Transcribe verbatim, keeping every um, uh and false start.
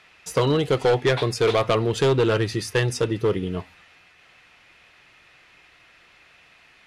Resta un'unica copia conservata al Museo della Resistenza di Torino.